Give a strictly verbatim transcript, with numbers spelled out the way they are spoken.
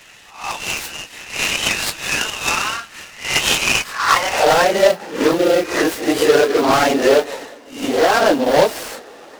Eine kleine, junge christliche Gemeinde, die lernen muss,